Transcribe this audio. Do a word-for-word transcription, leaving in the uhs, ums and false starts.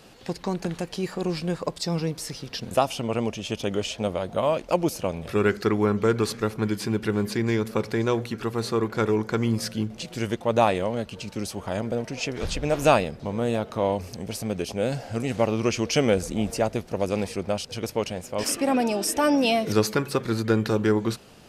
pod kątem takich różnych obciążeń psychicznych. Zawsze możemy uczyć się czegoś nowego, obustronnie. Prorektor U M B do spraw medycyny prewencyjnej i otwartej nauki profesor Karol Kamiński. Ci, którzy wykładają, jak i ci, którzy słuchają, będą uczyć się od siebie nawzajem, bo my jako Uniwersytet Medyczny również bardzo dużo się uczymy z inicjatyw prowadzonych wśród naszego społeczeństwa. Wspieramy nieustannie. Zastępca prezydenta Białego